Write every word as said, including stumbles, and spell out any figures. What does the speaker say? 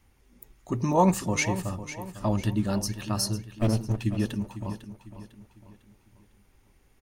Guten Morgen, Frau Schäfer, raunte die ganze Klasse, hochmotiviert im Chor.